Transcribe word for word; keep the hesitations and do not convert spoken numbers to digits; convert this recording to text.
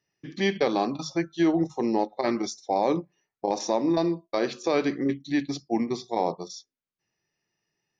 Mitglied der Landesregierung von Nordrhein-Westfalen war Samland gleichzeitig Mitglied des Bundesrates.